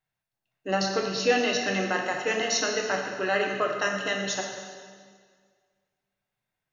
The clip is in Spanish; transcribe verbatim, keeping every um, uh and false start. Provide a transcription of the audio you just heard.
Las colisiones con embarcaciones son de particular importancia en los